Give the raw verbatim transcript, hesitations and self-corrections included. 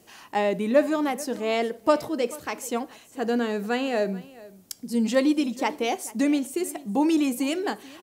euh, des levures naturelles, pas trop d'extraction. Ça donne un vin euh, d'une jolie délicatesse. deux mille six, beau millésime,